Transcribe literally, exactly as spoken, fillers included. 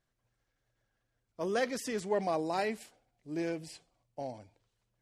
A legacy is where my life lives on.